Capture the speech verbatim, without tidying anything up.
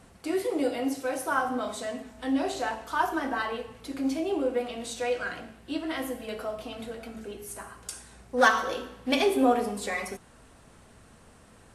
Due to Newton's first law of motion, inertia caused my body to continue moving in a straight line, even as the vehicle came to a complete stop. Luckily, Mitten's motor's insurance was